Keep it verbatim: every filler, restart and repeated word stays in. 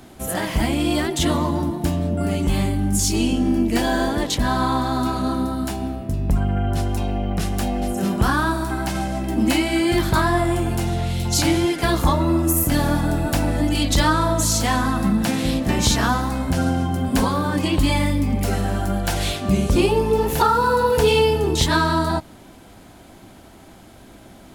在黑暗中为年轻歌唱，走吧女孩，去看红色的朝霞，带上我的恋歌，与迎风吟唱。